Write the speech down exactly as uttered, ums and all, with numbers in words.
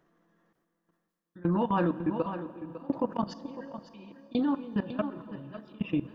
Le moral au plus bas, contre-offensive, inenvisageable pour les assiégés.